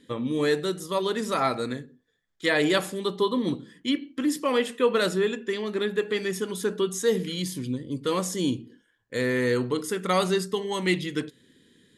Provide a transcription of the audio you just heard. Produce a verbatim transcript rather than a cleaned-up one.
A moeda desvalorizada, né? Que aí afunda todo mundo. E principalmente porque o Brasil ele tem uma grande dependência no setor de serviços, né? Então, assim, é, o Banco Central às vezes toma uma medida